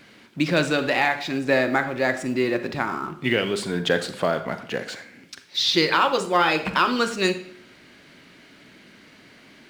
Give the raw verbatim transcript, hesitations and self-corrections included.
because of the actions that Michael Jackson did at the time. You gotta listen to Jackson five, Michael Jackson. Shit, I was like, I'm listening.